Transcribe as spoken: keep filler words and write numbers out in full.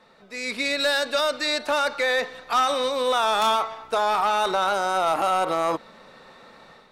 দিলে যদি থাকে আল্লাহ তাআলার